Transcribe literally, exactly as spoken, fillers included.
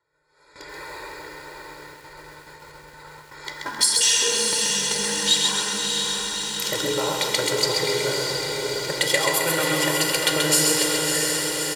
Ich habe nie behauptet, dass ich so viel liebe. Ich habe dich aufgenommen, ich habe dich getröstet.